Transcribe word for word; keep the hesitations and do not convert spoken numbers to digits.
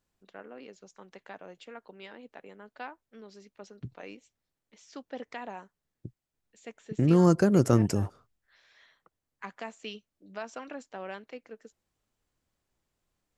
encontrarlo y es bastante caro. De hecho, la comida vegetariana acá, no sé si pasa en tu país, es súper cara, es No, acá no excesivamente tanto. cara. Acá sí, vas a un restaurante y creo que es